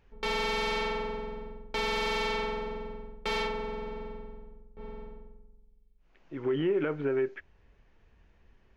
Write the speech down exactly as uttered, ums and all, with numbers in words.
Et vous voyez, là vous avez pu